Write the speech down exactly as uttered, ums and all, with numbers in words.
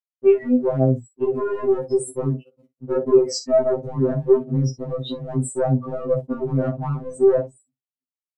If he was, even able to speak, but the external form of weakness to which he had some kind of feeling upon his lips.